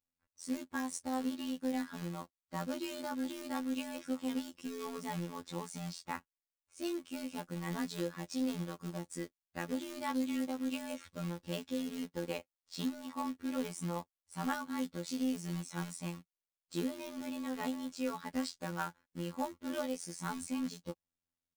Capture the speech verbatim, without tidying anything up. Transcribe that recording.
スーパースタービリー・グラハムの ダブリューダブリューダブリューエフ ヘビー級王座にも挑戦した。せんきゅうひゃくななじゅうはちねんろくがつ、ダブリューダブリューダブリューエフ との提携ルートで、新日本プロレスのサマーファイトシリーズに参戦。じゅうねんぶりの来日を果たしたが、日本プロレス参戦時と